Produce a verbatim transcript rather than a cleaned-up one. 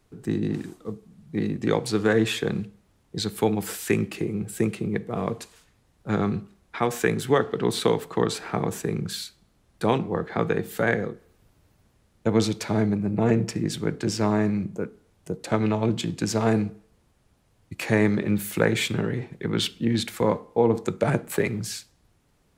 The, uh, the, the observation is a form of thinking, thinking about um, how things work, but also, of course, how things don't work, how they fail. There was a time in the nineties where design, that the terminology design became inflationary. It was used for all of the bad things.